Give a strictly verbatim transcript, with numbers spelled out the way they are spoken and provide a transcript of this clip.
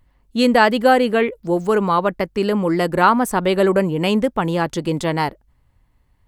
இந்த அதிகாரிகள் ஒவ்வொரு மாவட்டத்திலும் உள்ள கிராம சபைகளுடன் இணைந்து பணியாற்றுகின்றனர்.